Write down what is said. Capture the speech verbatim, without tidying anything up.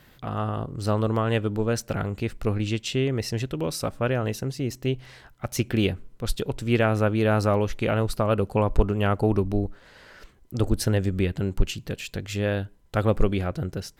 a vzal normálně webové stránky v prohlížeči, myslím, že to bylo Safari, ale nejsem si jistý, a cyklí je. Prostě otvírá, zavírá záložky a neustále dokola po nějakou dobu, dokud se nevybije ten počítač. Takže takhle probíhá ten test.